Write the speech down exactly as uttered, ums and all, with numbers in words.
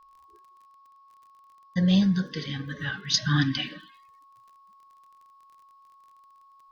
The man looked at him without responding.